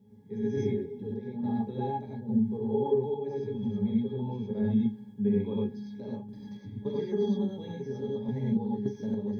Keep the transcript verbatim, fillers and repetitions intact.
Es decir, yo tengo una plata, compro oro, ¿cómo es ese funcionamiento del modus operandi de Goldex? Claro, cualquier persona puede acceder a la página de Goldex, la cual